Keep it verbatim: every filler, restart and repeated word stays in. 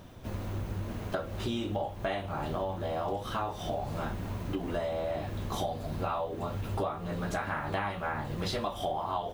แต่พี่บอกแป้งหลายรอบแล้วว่าข้าวของอ่ะดูแลของของเรากว่าเงินมันจะหาได้มาไม่ใช่มาขอเอา